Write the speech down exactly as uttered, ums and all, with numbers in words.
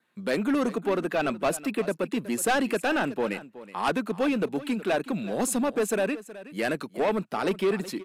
பெங்களூருக்கு போறதுக்கான பஸ் டிக்கெட்டை பத்தி விசாரிக்கத்தான் நான் போனேன். அதுக்கு போய் இந்த புக்கிங் கிளார்க் மோசமா பேசுறாரு. எனக்கு கோபம் தலைக்கேறிடுச்சு.